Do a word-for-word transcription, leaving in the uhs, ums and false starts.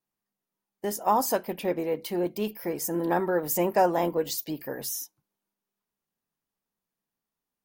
This also contributed to a decrease in the number of Xinca language speakers.